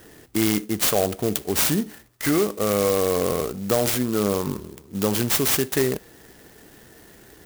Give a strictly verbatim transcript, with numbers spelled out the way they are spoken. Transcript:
et, et de se rendre compte aussi que euh, dans une, dans une société